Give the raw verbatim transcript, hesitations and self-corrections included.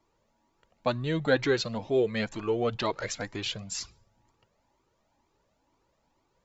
But new graduates on the whole may have to lower job expectations.